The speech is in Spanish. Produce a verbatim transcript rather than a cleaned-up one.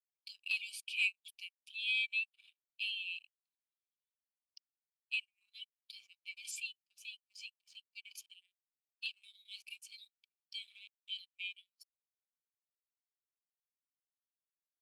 Mire, es que usted tiene eh, en una puntuación de cinco, cinco, cinco, cinco en Excel y no alcancé a puntaje al menos.